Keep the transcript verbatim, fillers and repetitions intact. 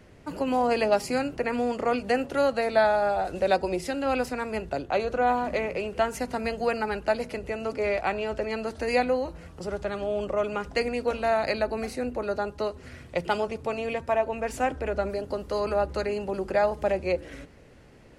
Como delegación tenemos un rol dentro de la, de la Comisión de Evaluación Ambiental. Hay otras eh, instancias también gubernamentales que entiendo que han ido teniendo este diálogo. Nosotros tenemos un rol más técnico en la, en la comisión, por lo tanto estamos disponibles para conversar, pero también con todos los actores involucrados para que